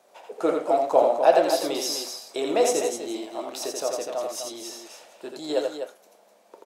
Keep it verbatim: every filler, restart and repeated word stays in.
que quand, quand Adam Smith émet cette idée en mille sept cent soixante-seize de dire